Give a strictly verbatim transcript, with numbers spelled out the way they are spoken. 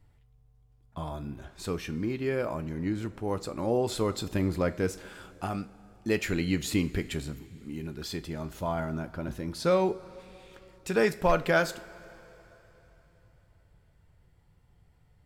on social media, on your news reports, on all sorts of things like this. Um, literally, you've seen pictures of, you know, the city on fire and that kind of thing. So today's podcast,